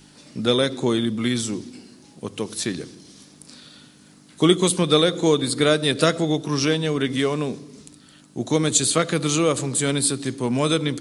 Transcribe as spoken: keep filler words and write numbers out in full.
daleko ili blizu od tog cilja. Koliko smo daleko od izgradnje takvog okruženja u regionu u kome će svaka država funkcionisati po modernim